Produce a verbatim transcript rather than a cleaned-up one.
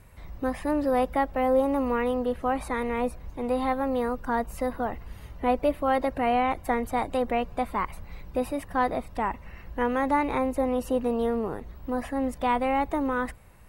Muslims wake up early in the morning before sunrise and they have a meal called suhoor. Right before the prayer at sunset, they break the fast. This is called iftar. Ramadan ends when we see the new moon. Muslims gather at the mosque